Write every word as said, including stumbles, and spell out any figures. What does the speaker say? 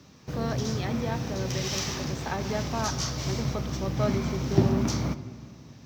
Ke ini aja, ke Benteng Kota Desa aja, Kak. Nanti foto-foto di situ.